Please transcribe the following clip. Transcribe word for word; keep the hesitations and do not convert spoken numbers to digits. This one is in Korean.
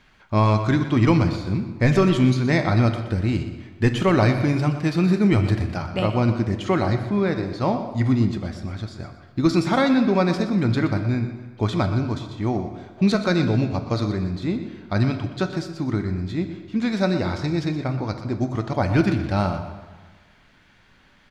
어, 그리고 또 이런 말씀. 앤서니 존슨의 아내와 두 딸이 내추럴 라이프인 상태에서는 세금이 면제된다 네. 라고 하는 그 내추럴 라이프에 대해서 이분이 이제 말씀하셨어요. 이것은 살아있는 동안에 세금 면제를 받는 것이 맞는 것이지요. 홍 작가님 너무 바빠서 그랬는지 아니면 독자 테스트로 그랬는지 힘들게 사는 야생의 생이라 한 것 같은데 뭐 그렇다고 알려드립니다.